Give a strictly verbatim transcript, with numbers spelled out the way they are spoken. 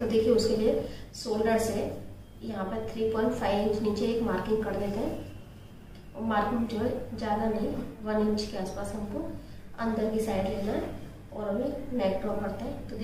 तो देखिए उसके लिए शोल्डर से यहाँ पर थ्री पॉइंट फाइव इंच नीचे एक मार्किंग कर देते हैं। और मार्किंग जो है ज़्यादा नहीं, वन इंच के आसपास हमको अंदर की साइड लेना है। और अभी नेक ड्रॉ करते हैं। तो